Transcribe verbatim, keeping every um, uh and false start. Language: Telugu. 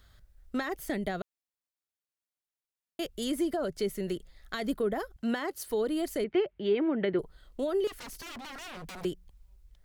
మ్యాథ్స్ అంటావా? ఈజీగా వచ్చేసింది. అది కూడా మ్యాథ్స్ ఫోర్ ఇయర్స్ అయితే ఏం ఉండదు, ఓన్లీ ఫస్ట్ ఇయర్లోనే ఉంటుంది.